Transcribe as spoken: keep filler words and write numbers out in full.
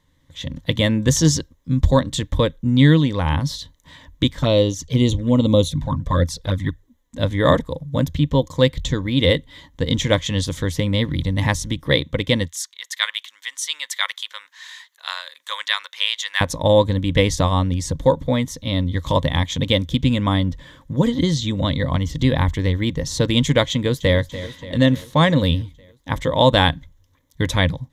Again, this is important to put nearly last because it is one of the most important parts of your of your article. Once people click to read it, the introduction is the first thing they read, and it has to be great. But again, it's it's got to be convincing. It's got to keep them uh, going down the page, and that's all going to be based on the support points and your call to action. Again, keeping in mind what it is you want your audience to do after they read this. So the introduction goes there, and then finally, after all that, your title.